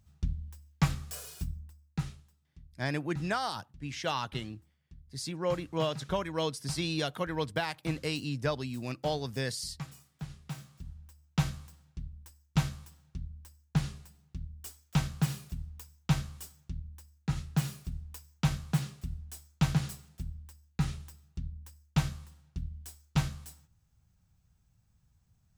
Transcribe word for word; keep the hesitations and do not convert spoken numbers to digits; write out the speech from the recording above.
And it would not be shocking to see Rody, well, to Cody Rhodes, to see uh, Cody Rhodes back in A E W when all of this